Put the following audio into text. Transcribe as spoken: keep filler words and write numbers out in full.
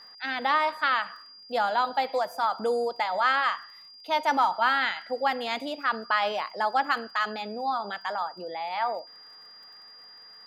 อ่าได้ค่ะเดี๋ยวลองไปตรวจสอบดูแต่ว่าแค่จะบอกว่าทุกวันนี้ที่ทำไปอ่ะเราก็ทำตามแมนนวลมาตลอดอยู่แล้ว